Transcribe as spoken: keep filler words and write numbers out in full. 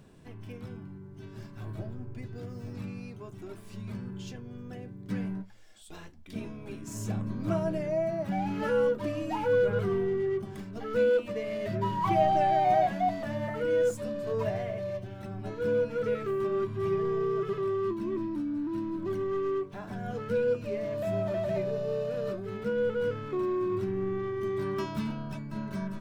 I won't be believe what the future may bring, but give me some money and I'll be around. I'll be there together and that is the plan. I'll be there for you. I'll be here for you.